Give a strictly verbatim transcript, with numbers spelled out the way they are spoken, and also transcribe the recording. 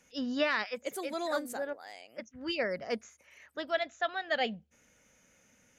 Yeah, it's it's a it's little a unsettling. Little, it's weird. It's like when it's someone that I